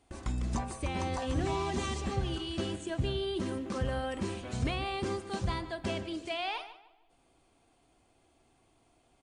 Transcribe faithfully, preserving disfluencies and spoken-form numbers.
En un arco iris yo vi un color, me gustó tanto que pinté